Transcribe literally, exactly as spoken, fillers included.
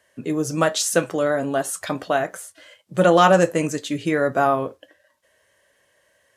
It was much simpler and less complex. But a lot of the things that you hear about